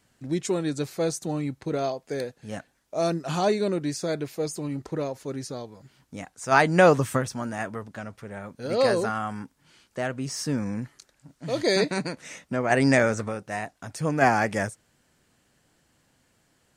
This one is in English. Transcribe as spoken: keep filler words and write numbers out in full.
which one is the first one you put out there. Yeah. And how are you going to decide the first one you put out for this album? Yeah, so I know the first one that we're going to put out oh. because um, that'll be soon. Okay. Nobody knows about that until now, I guess.